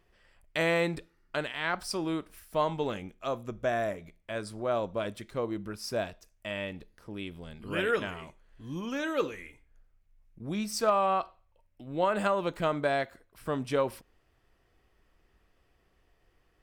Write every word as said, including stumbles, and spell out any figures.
And an absolute fumbling of the bag as well by Jacoby Brissett and Cleveland Literally. right now. Literally. We saw one hell of a comeback from Joe